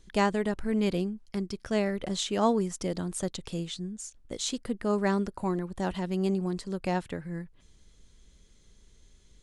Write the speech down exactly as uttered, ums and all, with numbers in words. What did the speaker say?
gathered up her knitting, and declared, as she always did on such occasions, that she could go round the corner without having anyone to look after her.